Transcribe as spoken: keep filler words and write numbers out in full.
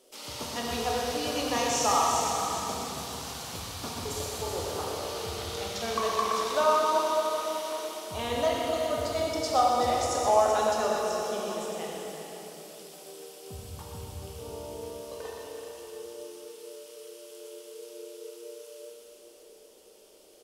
And we have a really nice sauce. Just a quarter cup. And turn the heat low. And let it cook for ten to twelve minutes or until the zucchini is tender.